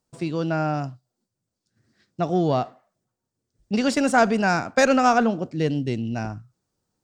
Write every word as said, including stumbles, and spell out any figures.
trophy ko na nakuha, hindi ko sinasabi na, pero nakakalungkot din din na